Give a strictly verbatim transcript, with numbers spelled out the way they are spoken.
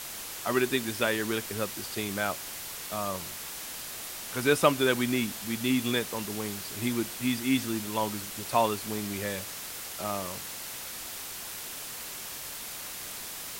I really think that Zaire really can help this team out. Um, because there's something that we need. We need length on the wings, and he would he's easily the longest, the tallest wing we have. Um,